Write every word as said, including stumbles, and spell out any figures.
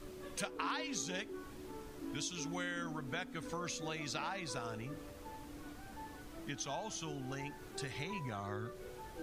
to Isaac. This is where Rebekah first lays eyes on him. It's also linked to Hagar